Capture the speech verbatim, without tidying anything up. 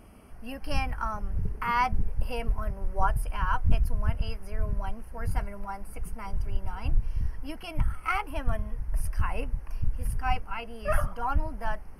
You can um, add him on WhatsApp. It's one eight zero one, four seven one, six nine three nine. You can add him on Skype. His Skype I D is donald dot